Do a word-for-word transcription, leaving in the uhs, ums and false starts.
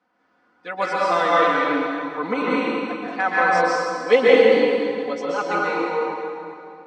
There was a time when, for me, the campus winning was nothing